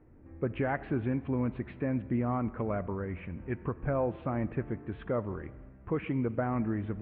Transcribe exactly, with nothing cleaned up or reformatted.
But JAXA's influence extends beyond collaboration. It propels scientific discovery, pushing the boundaries of